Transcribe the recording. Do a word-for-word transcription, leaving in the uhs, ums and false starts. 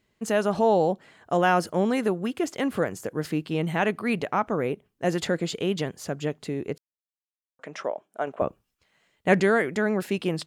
as a whole allows only the weakest inference that Rafikian had agreed to operate as a Turkish agent subject to its control, unquote. Now, dur- during Rafikian's